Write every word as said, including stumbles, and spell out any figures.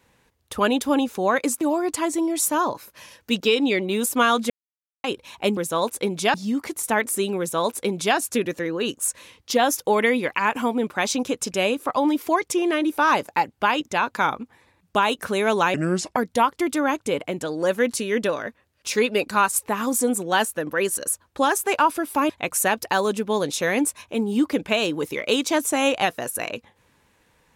twenty twenty-four is prioritizing yourself. Begin your new smile journey and results in just you could start seeing results in just two to three weeks. Just order your at-home impression kit today for only fourteen ninety-five at Byte dot com. Byte Clear aligners are doctor-directed and delivered to your door. Treatment costs thousands less than braces. Plus, they offer fine, accept eligible insurance, and you can pay with your H S A F S A.